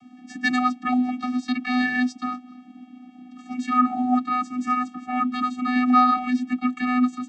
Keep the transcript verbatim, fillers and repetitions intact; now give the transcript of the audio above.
Si tiene más preguntas acerca de esta función o otras funciones, por favor, danos una llamada o visite cualquiera de nuestras